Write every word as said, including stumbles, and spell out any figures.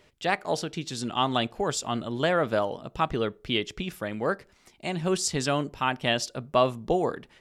Jack also teaches an online course on Laravel, a popular P H P framework, and hosts his own podcast, Above Board,